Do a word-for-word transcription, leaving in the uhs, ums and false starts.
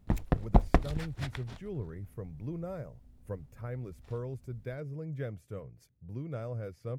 with a stunning piece of jewelry from Blue Nile. From timeless pearls to dazzling gemstones, Blue Nile has some